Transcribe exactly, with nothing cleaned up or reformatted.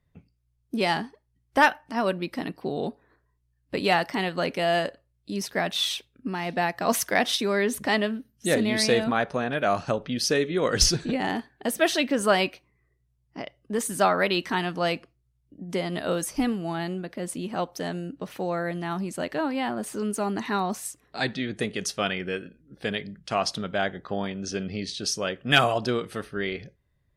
Yeah, that that would be kind of cool. But yeah, kind of like a you scratch my back, I'll scratch yours kind of yeah, scenario. You save my planet, I'll help you save yours. Yeah, especially because like this is already kind of like Din owes him one because he helped him before, and now he's like, oh yeah, this one's on the house. I do think it's funny that Finnick tossed him a bag of coins and he's just like, no, I'll do it for free.